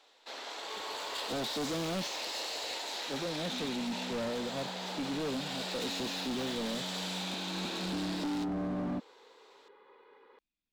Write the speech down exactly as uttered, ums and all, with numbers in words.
Evet, Oben S Oben S sevdiğim şey ya. Artık biliyorum. Hatta S S D'leri de var.